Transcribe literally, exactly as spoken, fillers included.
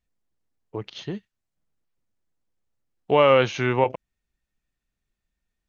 Ok. Ouais, ouais, je vois pas.